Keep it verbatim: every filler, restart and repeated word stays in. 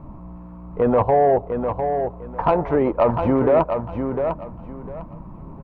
in the whole in the whole country of Judah of Judah of Judah